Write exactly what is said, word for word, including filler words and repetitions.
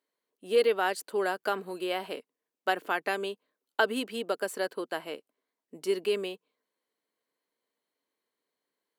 یہ رواج تھوڑا کم ہو گیا ہے پر فاٹا میں ابھی بھی بکثرت ہوتا ہے۔ جرگے میں